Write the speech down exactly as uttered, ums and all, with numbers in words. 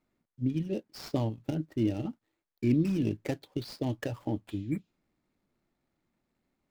mille cent vingt et un et mille quatre cent quarante-huit